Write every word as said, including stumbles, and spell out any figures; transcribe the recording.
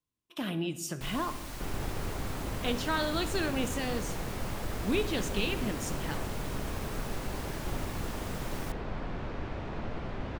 That guy needs some help. And Charlie looks at him and he says, we just gave him some help.